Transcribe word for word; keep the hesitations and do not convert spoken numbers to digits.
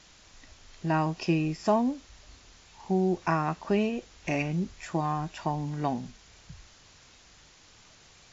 Lau Kay Song, Hoo Ah Kay and Chua Chong Long.